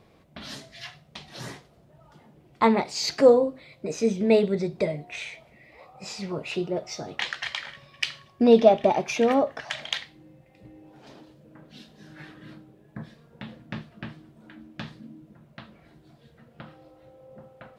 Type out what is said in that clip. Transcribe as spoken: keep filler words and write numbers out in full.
I'm at school, and this is Mabel the Doge. This is what she looks like. Need to get a better chalk.